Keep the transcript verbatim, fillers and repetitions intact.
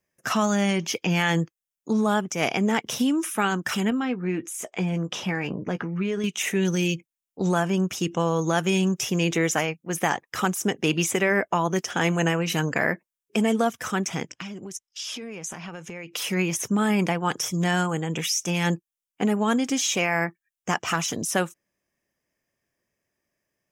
college and loved it. And that came from kind of my roots in caring, like really, truly loving people, loving teenagers. I was that consummate babysitter all the time when I was younger. And I loved content. I was curious. I have a very curious mind. I want to know and understand. And I wanted to share that passion. So